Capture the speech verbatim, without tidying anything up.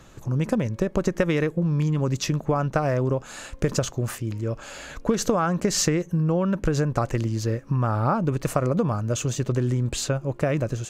economicamente, potete avere un minimo di cinquanta euro per ciascun figlio. Questo anche se non presentate l'I S E E, ma dovete fare la domanda sul sito dell'I N P S, ok? Date sul